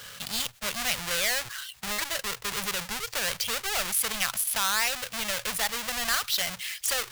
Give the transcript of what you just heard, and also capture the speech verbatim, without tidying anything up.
eat or even where? Where the, is it a booth or a table? Are we sitting outside? You know, is that even an option? So